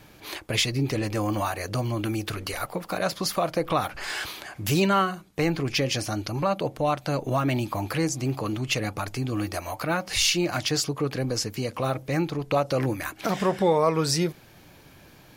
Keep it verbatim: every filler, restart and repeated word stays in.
președintele de onoare, domnul Dumitru Diacov, care a spus foarte clar: vina pentru ceea ce s-a întâmplat o poartă oamenii concreți din conducerea Partidului Democrat și acest lucru trebuie să fie clar pentru toată lumea. Apropo, aluziv